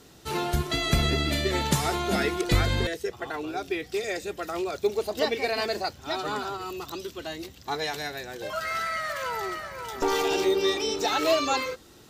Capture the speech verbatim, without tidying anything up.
ऐसे पटाऊंगा बेटे, ऐसे पटाऊंगा। तुमको सबको मिलकर रहना मेरे साथ। हाँ, हाँ, हाँ, हम भी पटाएंगे। आ गए आ गए आ गए आ गए। जाने मेरी जाने मन